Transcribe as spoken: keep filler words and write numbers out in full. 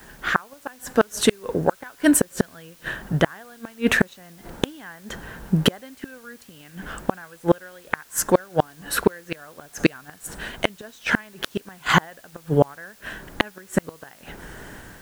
How was I supposed to work out consistently, dial in my nutrition, and get into a routine when I was literally at square one, square zero, let's be honest, and just trying to keep my head above water every single day?